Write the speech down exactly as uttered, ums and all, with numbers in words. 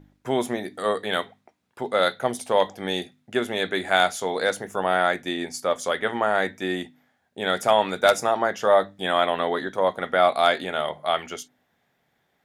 pulls me, uh, you know, pu- uh, comes to talk to me, gives me a big hassle, asks me for my I D and stuff. So I give him my I D, you know, tell him that that's not my truck. You know, I don't know what you're talking about. I, you know, I'm just